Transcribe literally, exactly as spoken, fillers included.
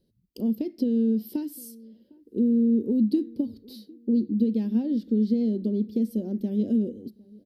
En fait, heu, face, heu, aux deux portes, oui, de garage que j'ai, heu, dans mes pièces, heu, intérieures, heu